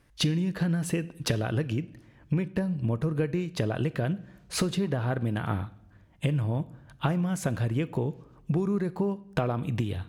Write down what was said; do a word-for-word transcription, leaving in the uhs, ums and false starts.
ᱪᱤᱲᱤᱭᱟᱹᱠᱷᱟᱱᱟ ᱥᱮᱫ ᱪᱟᱞᱟᱜ ᱞᱟᱹᱜᱤᱫ ᱢᱤᱫᱴᱟᱝ ᱢᱚᱴᱚᱨ ᱜᱟᱹᱰᱤ ᱪᱟᱞᱟᱜ ᱞᱮᱠᱟᱱ ᱥᱚᱡᱷᱮ ᱰᱟᱦᱟᱨ ᱢᱮᱱᱟᱜᱼᱟ, ᱮᱱᱦᱚᱸ ᱟᱭᱢᱟ ᱥᱟᱸᱜᱷᱟᱨᱤᱭᱟᱹ ᱠᱚ ᱵᱩᱨᱩ ᱨᱮᱠᱚ ᱛᱟᱲᱟᱢ ᱤᱫᱤᱭᱟ ᱾